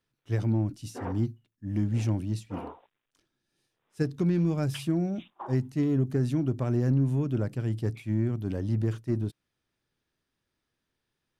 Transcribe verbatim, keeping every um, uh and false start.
clairement antisémite le huit janvier suivant. Cette commémoration a été l'occasion de parler à nouveau de la caricature, de la liberté de